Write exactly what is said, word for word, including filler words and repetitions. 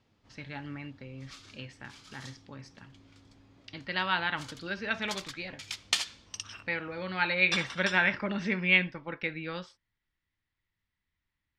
si realmente es esa la respuesta. Él te la va a dar, aunque tú decidas hacer lo que tú quieras. Pero luego no alegues, ¿verdad?, desconocimiento, porque Dios